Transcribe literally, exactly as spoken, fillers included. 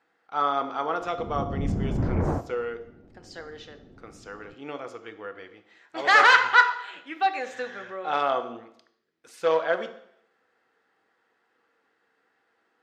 Um, I want to talk about Britney Spears' conser- conservatorship. Conservative. You know that's a big word, baby. I was like, you fucking stupid, bro. Um, so every